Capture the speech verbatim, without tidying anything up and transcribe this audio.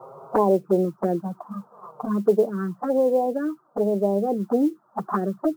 तारीख से मिल जाता है। तो यहाँ पे जो आंसर हो जाएगा वो हो जाएगा डी अठारह सौ